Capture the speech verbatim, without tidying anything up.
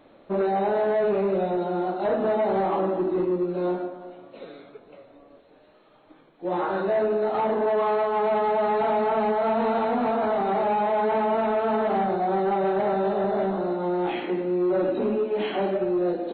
يا أبا عبد الله وعلى الأرواح التي حلت